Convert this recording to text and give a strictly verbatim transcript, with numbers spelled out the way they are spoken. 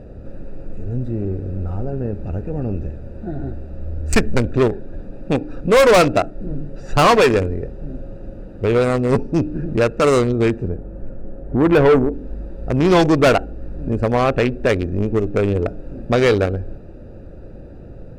ಏನಂಜಿ ನಾಳೆ ಪರಕೆ ಮಾಡೋಂದೆ ಸಿಕ್ ನಂಗೆ ಕ್ಲೂ ನೋಡುವ ಅಂತ ಸಮ ಬೈದೆ ನನಗೆ ಬೈವಾಗ ನಾನು ಎತ್ತರದ ಬೈತೇನೆ ಕೂಡಲೇ ಹೋಗು ಅದು ನೀನು ಹೋಗೋದು ಬೇಡ ನೀನು ಸಮ ಟೈಟ್ ಆಗಿದೆ ನೀನು ಕೂಡ ಕೈ ಇಲ್ಲ ಮಗ ಇಲ್ಲಾನೆ